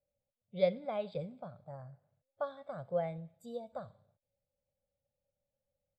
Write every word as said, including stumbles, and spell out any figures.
人来人往的八大关街道。